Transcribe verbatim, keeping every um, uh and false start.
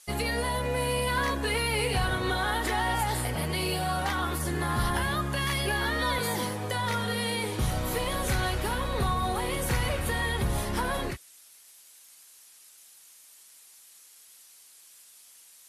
If you let me, I'll be out of my dress and into your arms tonight. I'll bet you're not down it. Feels like I'm always waiting. I'm